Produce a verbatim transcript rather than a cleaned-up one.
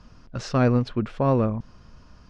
A silence would follow.